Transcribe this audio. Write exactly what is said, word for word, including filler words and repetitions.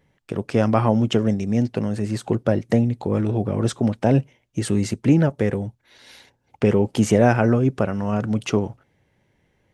Creo que han bajado mucho el rendimiento. No sé si es culpa del técnico o de los jugadores como tal y su disciplina, pero, pero quisiera dejarlo ahí para no dar mucho,